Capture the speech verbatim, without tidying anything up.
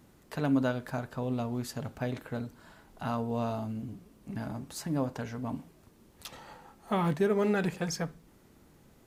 کله مو دغه کار کول له هغوی سره پیل کړل او څنګه وه تجربه مو؟ ډېره مننه لیکوال صاحب.